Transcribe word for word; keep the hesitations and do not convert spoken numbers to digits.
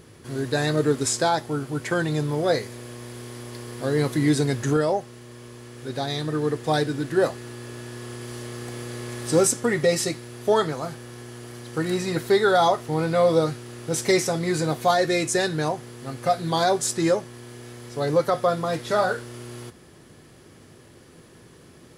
the diameter of the stack we're, we're turning in the lathe. Or, you know, if you're using a drill, the diameter would apply to the drill. So that's a pretty basic formula. It's pretty easy to figure out. If you want to know the, in this case I'm using a five eighths end mill, and I'm cutting mild steel. So I look up on my chart,